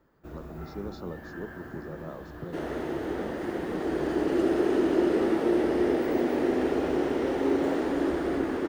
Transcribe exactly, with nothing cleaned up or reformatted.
La comissió de selecció proposarà els premis.